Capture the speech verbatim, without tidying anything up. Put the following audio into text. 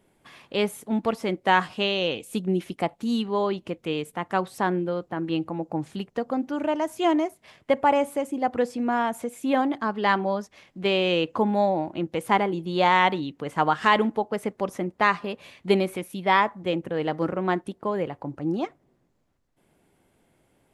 es un porcentaje significativo y que te está causando también como conflicto con tus relaciones, ¿te parece si la próxima sesión hablamos de cómo empezar a lidiar y pues a bajar un poco ese porcentaje de necesidad dentro del amor romántico de la compañía?